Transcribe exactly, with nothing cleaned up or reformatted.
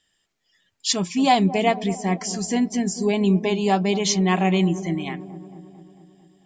Sofia enperatrizak zuzentzen zuen inperioa bere senarraren izenean.